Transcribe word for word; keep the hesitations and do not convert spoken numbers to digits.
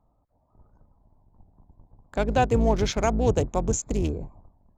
когда ты можешь работать побыстрее